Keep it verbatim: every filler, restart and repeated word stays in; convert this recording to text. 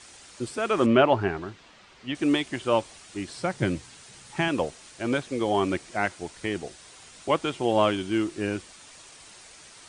Instead of the metal hammer, you can make yourself a second handle, and this can go on the actual cable. What this will allow you to do is